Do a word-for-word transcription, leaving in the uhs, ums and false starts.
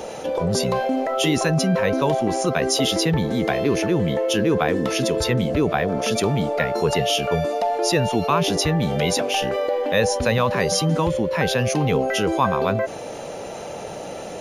同行 G 三 金台高速四百七十千米一百六十六米至六百五十九千米六百五十九米改扩建施工，限速八十千米每小时。S 三十一 泰新高速泰山枢纽至画马湾。